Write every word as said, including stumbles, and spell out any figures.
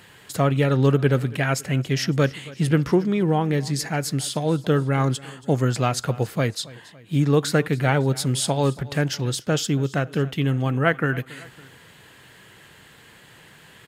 Thought he had a little bit of a gas tank issue, but he's been proving me wrong as he's had some solid third rounds over his last couple fights. He looks like a guy with some solid potential, especially with that thirteen and one record.